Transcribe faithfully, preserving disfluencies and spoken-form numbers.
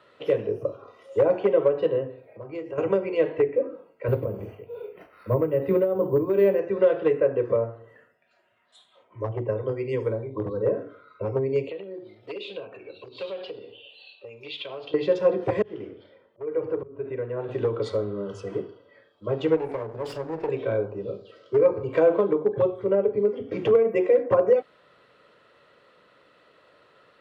කියන්න එපා. එයා කියන වචන මගේ ධර්ම විනයත් එක්ක කලපන්නේ කියලා. මම නැති වුණාම ගුරුවරයා නැති වුණා කියලා හිතන්න එපා. මගේ ධර්ම විනය ඔයගලගේ ගුරුවරයා ධර්ම විනය කියන්නේ දේශනා කරන බුද්ධ වචනේ. The English translation හරි පැහැදිලි. Word of the Buddha තියෙන ඥානති ලෝක ස්වාමීන් වහන්සේගේ මජ්ක්‍ධිම නිකායේ සම්මුත නිකායේ තියෙනවා. ඒක නිකායක ලොකු පොත් තුනකට පිටුවයි දෙකයි පදයක්